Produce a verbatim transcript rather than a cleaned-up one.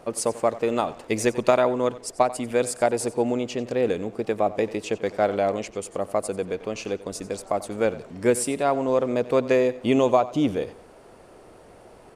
sau foarte înalt. Executarea unor spații verzi care să comunice între ele, nu câteva petice pe care le arunci pe o suprafață de beton și le consideri spațiu verde. Găsirea unor metode inovative